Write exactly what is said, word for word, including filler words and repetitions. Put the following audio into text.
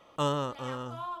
เออเออ